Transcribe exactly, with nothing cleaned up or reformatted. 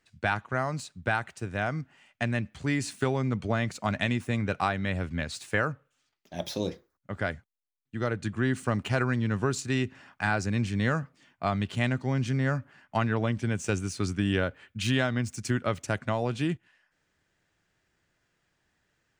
backgrounds back to them, and then please fill in the blanks on anything that I may have missed. Fair? Absolutely. Okay. You got a degree from Kettering University as an engineer, a mechanical engineer. On your LinkedIn, it says this was the uh, G M Institute of Technology.